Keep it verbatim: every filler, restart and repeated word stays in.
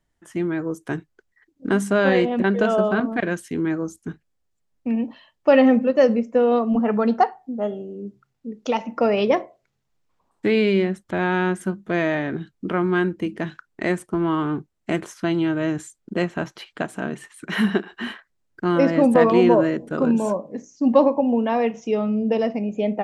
Sí me gustan. No Por soy tanto su fan, ejemplo, pero sí me gustan. mm, por ejemplo, ¿te has visto Mujer Bonita? Del el clásico de ella. Sí, está súper romántica. Es como el sueño de, es- de esas chicas a veces, como Es de un poco salir de como, todo eso. como, es un poco como una versión de la Cenicienta.